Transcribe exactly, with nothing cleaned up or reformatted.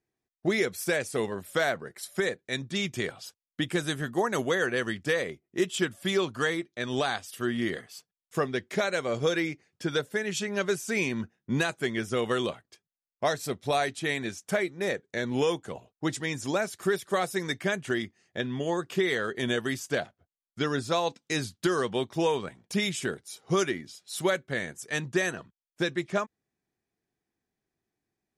We obsess over fabrics, fit, and details because if you're going to wear it every day, it should feel great and last for years. From the cut of a hoodie to the finishing of a seam, nothing is overlooked. Our supply chain is tight-knit and local, which means less crisscrossing the country and more care in every step. The result is durable clothing, t-shirts, hoodies, sweatpants, and denim that become